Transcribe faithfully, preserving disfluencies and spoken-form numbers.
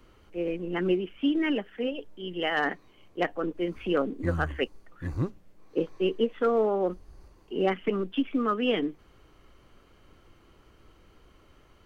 eh, la medicina, la fe y la, la contención, los uh-huh. afectos. Uh-huh. Este, eso eh, hace muchísimo bien.